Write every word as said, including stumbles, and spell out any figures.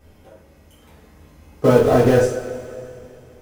But I guess